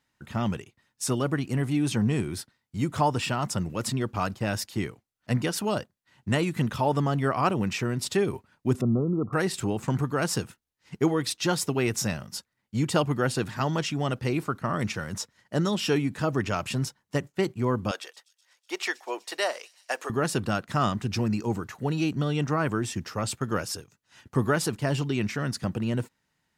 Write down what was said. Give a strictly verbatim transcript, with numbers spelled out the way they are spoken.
comedy, celebrity interviews, or news, you call the shots on what's in your podcast queue. And guess what? Now you can call them on your auto insurance too with the Name Your Price tool from Progressive. It works just the way it sounds. You tell Progressive how much you want to pay for car insurance, and they'll show you coverage options that fit your budget. Get your quote today at Progressive dot com to join the over twenty-eight million drivers who trust Progressive. Progressive Casualty Insurance Company and